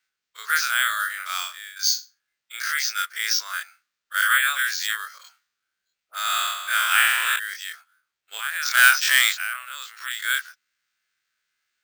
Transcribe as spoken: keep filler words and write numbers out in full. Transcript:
What Chris and I are arguing about is increasing the baseline. Right, right now there's zero. Uh, no, I totally agree with you. Why has math changed? I don't know, it's been pretty good.